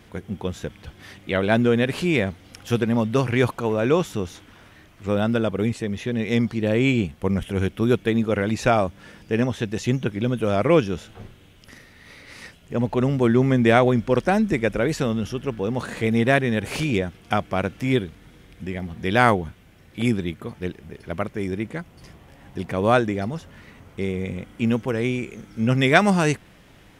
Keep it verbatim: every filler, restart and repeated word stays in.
un concepto. Y hablando de energía, nosotros tenemos dos ríos caudalosos rodando en la provincia de Misiones, en Piraí, por nuestros estudios técnicos realizados. Tenemos setecientos kilómetros de arroyos, digamos, con un volumen de agua importante que atraviesa, donde nosotros podemos generar energía a partir, digamos, del agua hídrico, de, de la parte hídrica, del caudal, digamos, eh, y no por ahí. Nos negamos a,